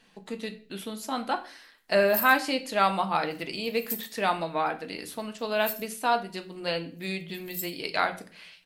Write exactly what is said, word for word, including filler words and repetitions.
Bu kötü sunsan da e, her şey travma halidir. İyi ve kötü travma vardır. Sonuç olarak biz sadece bunların büyüdüğümüzde artık